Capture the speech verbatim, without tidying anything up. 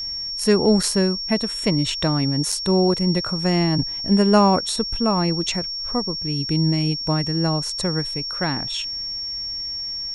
Zoo also had a finished diamond stored in the cavern and a large supply which had probably been made by the last terrific crash.